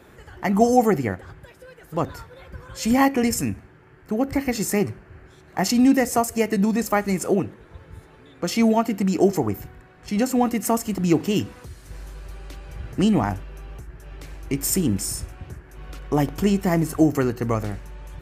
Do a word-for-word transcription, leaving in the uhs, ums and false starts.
and go over there. But she had to listen to what Kakashi said, as she knew that Sasuke had to do this fight on his own. But she wanted to be over with. She just wanted Sasuke to be okay. Meanwhile, it seems like playtime is over, little brother.